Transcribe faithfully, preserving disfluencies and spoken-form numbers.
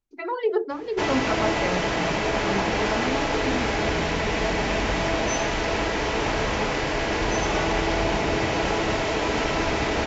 Eu não ligo, não ligo tanto pra pastel, assim. Mas bolo eu gosto muito.